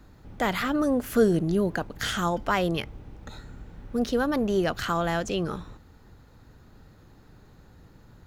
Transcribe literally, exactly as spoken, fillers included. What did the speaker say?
แต่ถ้ามึงฝืนอยู่กับเขาไปเนี่ยมึงคิดว่ามันดีกับเขาแล้วจริงเหรอ